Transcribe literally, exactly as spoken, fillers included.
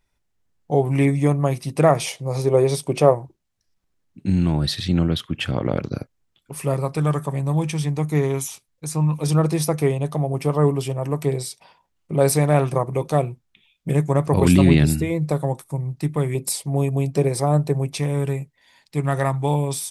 Oblivion Mighty Trash, no sé si lo hayas escuchado. No, ese sí no lo he escuchado, la verdad. Uf, la verdad te lo recomiendo mucho, siento que es, es un, es un artista que viene como mucho a revolucionar lo que es la escena del rap local. Viene con una propuesta muy Oblivion. distinta, como que con un tipo de beats muy, muy interesante, muy chévere, tiene una gran voz.